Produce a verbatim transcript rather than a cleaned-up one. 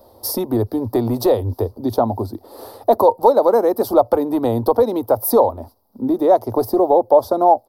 flessibile, più intelligente, diciamo così. Ecco, voi lavorerete sull'apprendimento per imitazione, l'idea che questi robot possano